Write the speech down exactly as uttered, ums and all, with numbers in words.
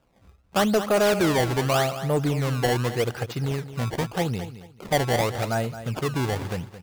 पान्डबकारा दैबाज्रुमा नवी मुम्बाइ नोगोर खाथिनि मोनसे थावनि हरबाराव थानाय मोनसे दैबाज्रुम।